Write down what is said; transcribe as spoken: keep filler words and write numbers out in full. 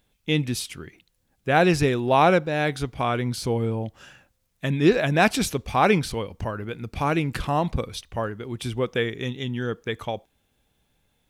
industry. That is a lot of bags of potting soil. And th- and that's just the potting soil part of it and the potting compost part of it, which is what they in, in Europe they call